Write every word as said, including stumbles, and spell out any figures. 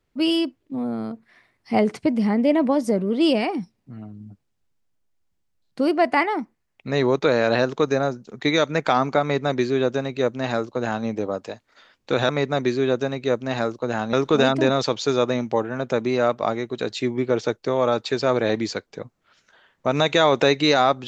भी हेल्थ पे ध्यान देना बहुत जरूरी है। हम्म। तू ही बता ना। नहीं वो तो है यार, हेल्थ को देना, क्योंकि अपने काम काम में इतना बिजी हो जाते हैं ना कि अपने हेल्थ को ध्यान नहीं दे पाते। तो हेल्थ में इतना बिजी हो जाते हैं ना कि अपने हेल्थ को ध्यान हेल्थ को वही ध्यान तो। देना सबसे ज्यादा इंपॉर्टेंट है, तभी आप आगे कुछ अचीव भी कर सकते हो और अच्छे से आप रह भी सकते हो। वरना क्या होता है कि आप